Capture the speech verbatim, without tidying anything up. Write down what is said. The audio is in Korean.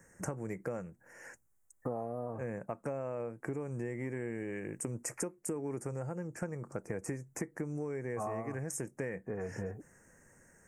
다 보니까 아, 네, 아까 그런 얘기를 좀 직접적으로 저는 하는 편인 것 같아요. 재택근무에 대해서 아, 얘기를 했을 때 네, 네.